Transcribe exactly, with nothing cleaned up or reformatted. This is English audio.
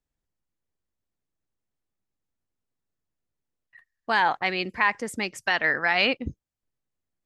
Well, I mean, practice makes better, right?